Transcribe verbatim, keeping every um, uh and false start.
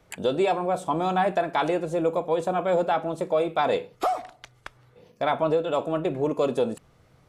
जदि आप समय ना तेज काली तो से लोक पैसा ना पाए तो आपको से कही पारे कारण आप डॉक्यूमेंट भूल कर